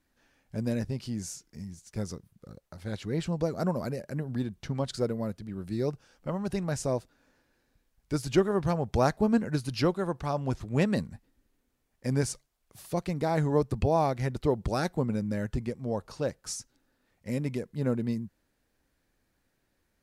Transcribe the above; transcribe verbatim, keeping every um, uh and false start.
And then I think he's he's has a, a infatuation with Black. I don't know. I didn't, I didn't read it too much because I didn't want it to be revealed. But I remember thinking to myself, does the Joker have a problem with black women, or does the Joker have a problem with women? And this fucking guy who wrote the blog had to throw black women in there to get more clicks and to get, you know what I mean?